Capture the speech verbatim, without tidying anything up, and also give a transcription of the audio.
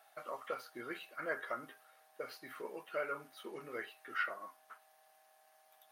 Hat auch das Gericht anerkannt, dass die Verurteilung zu Unrecht geschah.